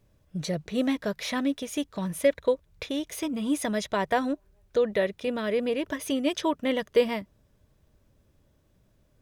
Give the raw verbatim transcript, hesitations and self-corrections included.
जब भी मैं कक्षा में किसी कॉन्सेप्ट को ठीक से नहीं समझ पाता हूँ तो डर के मारे मेरे पसीने छूटने लगते हैं।